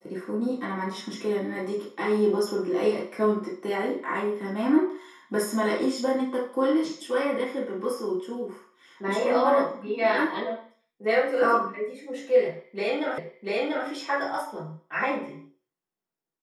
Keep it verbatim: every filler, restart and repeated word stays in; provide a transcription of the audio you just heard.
تليفوني أنا ما عنديش مشكلة إن أنا أديك أي باسورد لأي أكونت بتاعي عادي تماما. بس ما لاقيش بقى إن أنت كل شوية داخل بتبص وتشوف. ما هي المشكلة إن أنا اه هي بقى انا زي ما انت قلتي ما اه عنديش مشكله، لان ما لان ما فيش حاجه اصلا عادي.